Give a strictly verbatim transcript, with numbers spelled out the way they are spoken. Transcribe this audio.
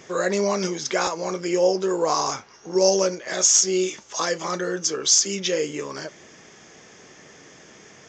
For anyone who's got one of the older uh, Roland S C five hundreds or C J unit,